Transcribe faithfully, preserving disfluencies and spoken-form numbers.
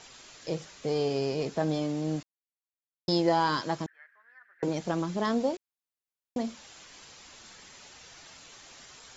Este, también comida, la cantidad de comida, porque mientras más grande,